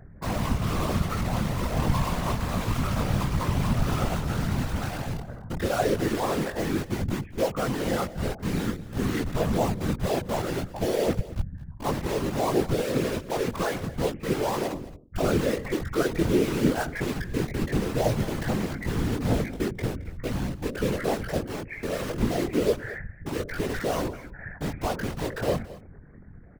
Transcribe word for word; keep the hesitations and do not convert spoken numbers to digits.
Hi everyone, and this is Beach Walker here, talking to you from Washington, Florida, called. I'm from the bottle today, what a great one. It's great to be actually speaking to the world when it comes to more speakers from the Twin France coverage, uh, maybe the Twin France and Cycling podcast.